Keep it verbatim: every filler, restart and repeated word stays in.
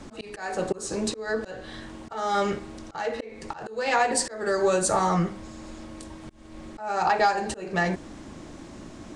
if you guys have listened to her, but um, I picked, the way I discovered her was, um, uh, I got into like mag